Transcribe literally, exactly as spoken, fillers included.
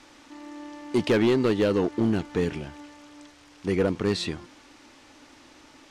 y que habiendo hallado una perla de gran precio,